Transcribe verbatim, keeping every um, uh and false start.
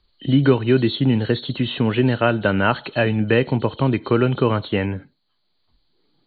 Ligorio dessine une restitution générale d'un arc à une baie comportant des colonnes corinthiennes.